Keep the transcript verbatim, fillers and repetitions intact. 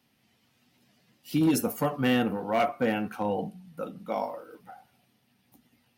He is the frontman of a rock band called The Garb.